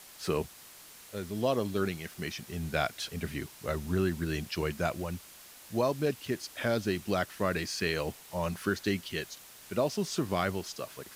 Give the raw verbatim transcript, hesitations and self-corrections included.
So there's a lot of learning information in that interview. I really, really enjoyed that one. Wild Med Kits has a Black Friday sale on first aid kits, but also survival stuff like